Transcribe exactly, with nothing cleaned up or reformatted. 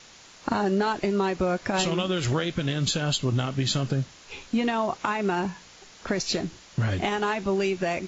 Uh, not in my book. So I'm, in other words, rape and incest would not be something? You know, I'm a Christian. Right. And I believe that